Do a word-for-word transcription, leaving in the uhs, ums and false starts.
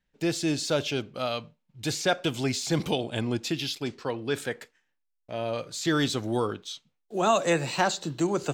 this is such a uh, deceptively simple and litigiously prolific uh, series of words? Well, it has to do with the